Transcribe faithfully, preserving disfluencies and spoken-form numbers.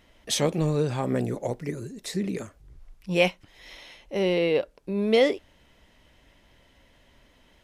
Sådan noget har man jo oplevet tidligere. Ja, øh, med